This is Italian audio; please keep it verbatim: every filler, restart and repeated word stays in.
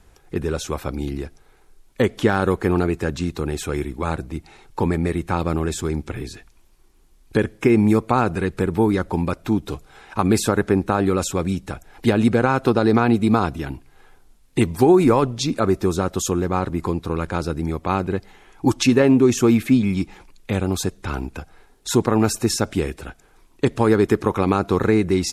e della sua famiglia. È chiaro che non avete agito nei suoi riguardi come meritavano le sue imprese. Perché mio padre per voi ha combattuto, ha messo a repentaglio la sua vita, vi ha liberato dalle mani di Madian. E voi oggi avete osato sollevarvi contro la casa di mio padre, uccidendo i suoi figli, erano settanta, sopra una stessa pietra, e poi avete proclamato re dei